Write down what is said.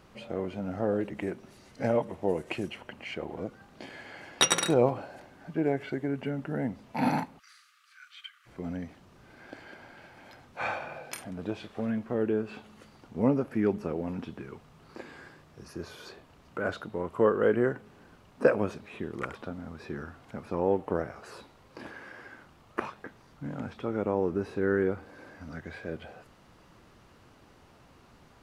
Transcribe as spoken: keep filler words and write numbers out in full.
So I was in a hurry to get out before the kids can show up. So I did actually get a junk ring. That's too funny. And the disappointing part is, one of the fields I wanted to do is this basketball court right here. That wasn't here last time I was here. That was all grass. Fuck. Yeah, I still got all of this area. And like I said,